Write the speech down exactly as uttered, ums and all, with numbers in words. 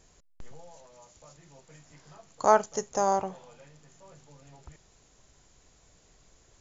карты таро